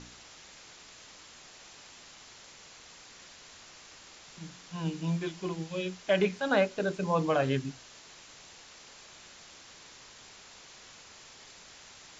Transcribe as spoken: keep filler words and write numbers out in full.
हम्म हम्म, बिल्कुल वो एक एडिक्शन है एक तरह से बहुत बड़ा ये भी।